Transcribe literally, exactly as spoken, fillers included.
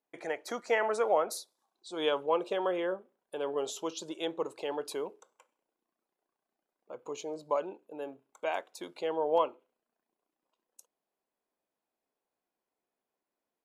We connect two cameras at once. So we have one camera here, and then we're going to switch to the input of camera two by pushing this button, and then back to camera one.